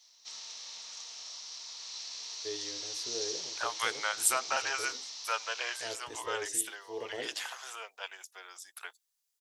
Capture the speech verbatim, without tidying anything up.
¿Y una sudadera? ¿Un No, pues pantalón? no, ¿Dice sandalias, pantalón? sandalias sí Ah, es un poco está al así extremo, porque formal. yo no uso sandalias, pero sí prefiero.